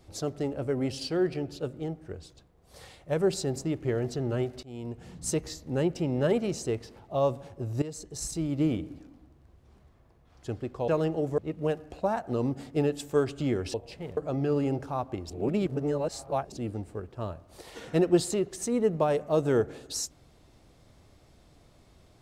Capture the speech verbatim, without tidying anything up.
something of a resurgence of interest ever since the appearance in nineteen ninety-six of this C D. Simply called selling over, it went platinum in its first year, so a million copies, even for a time. And it was succeeded by other